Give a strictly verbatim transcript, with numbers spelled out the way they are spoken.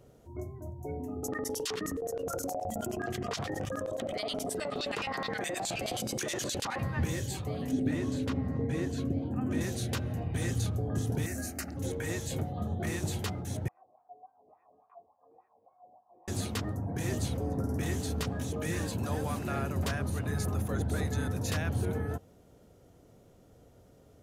No, I'm not a rapper, this the first page of the chapter.